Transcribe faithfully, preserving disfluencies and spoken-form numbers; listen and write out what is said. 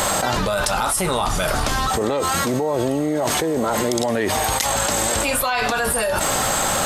But uh, I've seen a lot better. So look, you boys in New York City might need one of these. He's like, what is it?